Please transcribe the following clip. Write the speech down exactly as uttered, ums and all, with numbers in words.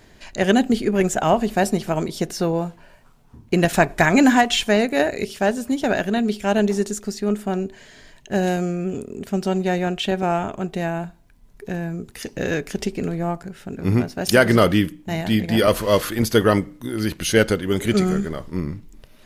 Erinnert mich übrigens auch, ich weiß nicht, warum ich jetzt so in der Vergangenheit schwelge, ich weiß es nicht, aber erinnert mich gerade an diese Diskussion von, ähm, von Sonja Joncheva und der ähm, äh, Kritik in New York von irgendwas. Mhm. Weißt ja, du, genau, die, naja, die, die auf, auf Instagram sich beschwert hat über einen Kritiker, mhm. genau. Mhm.